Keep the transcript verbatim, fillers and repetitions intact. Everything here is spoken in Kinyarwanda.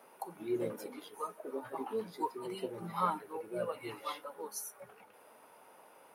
kubibagirwa ahubwo ari impano y'Abanyarwanda bose